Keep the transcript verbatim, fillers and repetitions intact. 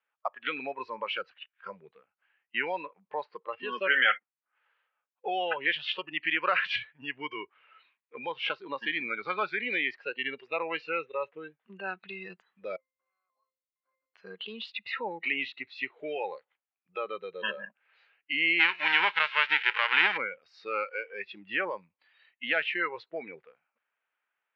определенным образом обращаться к кому-то. И он просто профессор... Ну, например? О, я сейчас, чтобы не переврать, не буду... Может, сейчас у нас Ирина найдется. У нас Ирина есть, кстати. Ирина, поздоровайся. Здравствуй. Да, привет. Да. Это клинический психолог. Клинический психолог. Да-да-да-да. Uh-huh. И у него как раз возникли проблемы с этим делом. И я что его вспомнил-то?